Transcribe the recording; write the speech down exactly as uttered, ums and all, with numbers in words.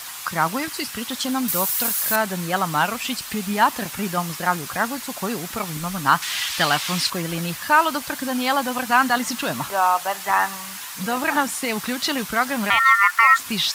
U Kragujevcu ispričat će nam doktorka Danijela Marošić, pedijatar pri Domu zdravlja u Kragujevcu, koju upravo imamo na telefonskoj liniji. Halo, doktorka Danijela, dobar dan, da li se čujemo? Dobar dan. Dobro nam se uključili u program.